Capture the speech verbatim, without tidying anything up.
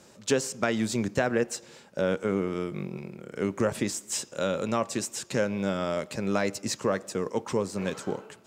just by using a tablet, uh, a, a graphist, uh, an artist can, uh, can light his character across the network.